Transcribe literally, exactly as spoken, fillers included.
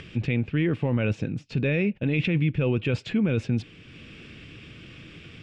contain three or four medicines. Today, an H I V pill with just two medicines